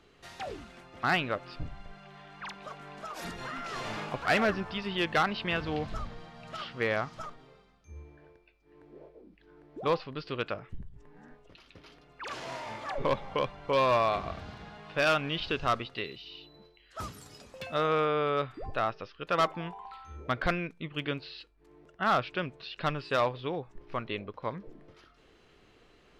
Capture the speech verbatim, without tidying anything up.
Mein Gott. Auf einmal sind diese hier gar nicht mehr so schwer. Los, wo bist du, Ritter? Ho, ho, ho. Vernichtet habe ich dich. Äh, da ist das Ritterwappen. Man kann übrigens... Ah, stimmt. Ich kann es ja auch so von denen bekommen.